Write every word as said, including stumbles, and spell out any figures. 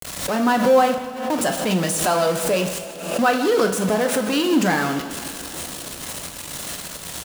Why, my boy, that's a famous fellow, faith. Why, you look the better for being drowned.